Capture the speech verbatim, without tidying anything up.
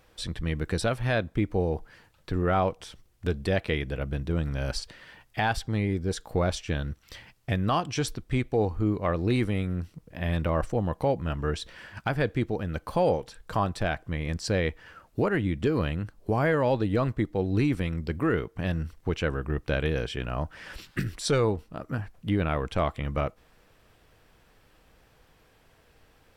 to me, because I've had people throughout the decade that I've been doing this ask me this question, and not just the people who are leaving and are former cult members. I've had people in the cult contact me and say, what are you doing? Why are all the young people leaving the group? And whichever group that is, you know. So uh, you and I were talking about